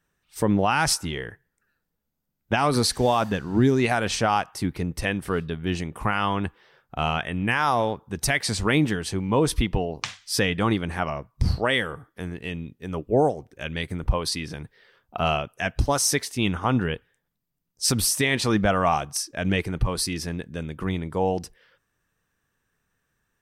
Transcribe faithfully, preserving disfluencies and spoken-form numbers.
from last year, that was a squad that really had a shot to contend for a division crown. Uh, and now the Texas Rangers, who most people say don't even have a prayer in in, in the world at making the postseason, uh, at plus sixteen hundred, substantially better odds at making the postseason than the green and gold.